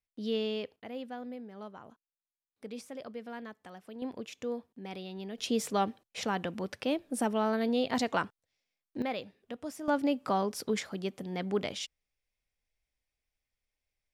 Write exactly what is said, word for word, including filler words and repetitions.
ji Ray velmi miloval. Když se Lee objevila na telefonním účtu Maryjenino číslo, šla do budky, zavolala na něj a řekla: Mary, do posilovny Golds už chodit nebudeš.